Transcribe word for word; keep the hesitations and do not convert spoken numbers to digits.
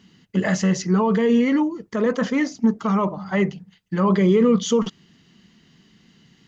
الاساسي اللي هو جاي له الثلاثه فيز من الكهرباء عادي، اللي هو جاي له السورس